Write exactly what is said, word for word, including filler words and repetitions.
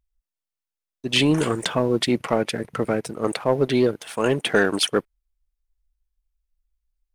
The Gene Ontology Project provides an ontology of defined terms